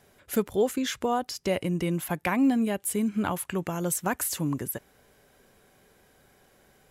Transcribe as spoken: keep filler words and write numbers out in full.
Für Profisport, der in den vergangenen Jahrzehnten auf globales Wachstum gesetzt